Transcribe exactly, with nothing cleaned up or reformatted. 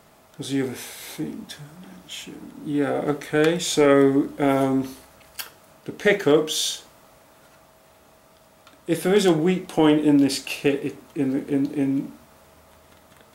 Does the other thing turn tension? Yeah, okay, so um, the pickups, if there is a weak point in this kit, in, in, in